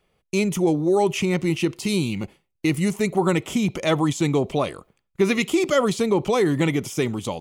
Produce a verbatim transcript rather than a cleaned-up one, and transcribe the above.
into a world championship team if you think we're going to keep every single player. Because if you keep every single player, you're going to get the same result.